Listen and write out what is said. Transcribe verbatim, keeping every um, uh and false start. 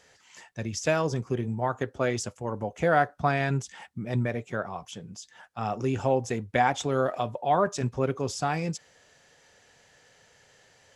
that he sells, including Marketplace, Affordable Care Act plans, and Medicare options. Uh, Lee holds a Bachelor of Arts in Political Science